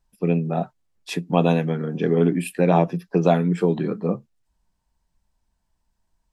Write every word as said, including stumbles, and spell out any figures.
fırında çıkmadan hemen önce böyle üstleri hafif kızarmış oluyordu.